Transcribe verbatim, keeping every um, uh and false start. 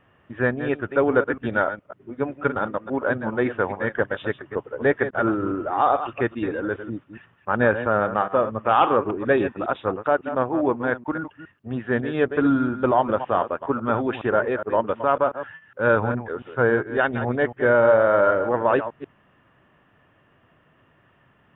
ميزانية الدولة بدنا يمكن أن نقول أنه ليس هناك مشاكل كبرى، لكن العائق الكبير الذي معناها سنتعرض إليه في الأشهر القادمة هو ما كل ميزانية بالعملة الصعبة، كل ما هو شراءات بالعملة الصعبة. يعني هناك وضعية